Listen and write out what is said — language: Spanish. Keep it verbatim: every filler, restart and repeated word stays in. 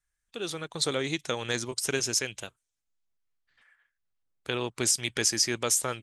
Pero es una consola viejita, una Xbox trescientos sesenta. Pero pues mi P C sí es bastante